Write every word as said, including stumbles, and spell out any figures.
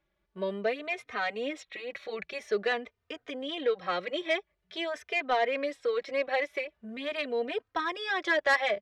मुंबई में स्थानीय street food की सुगंध इतनी लुभावनी है कि उसके बारे में सोचने भर से मेरे मुंह में पानी आ जाता है।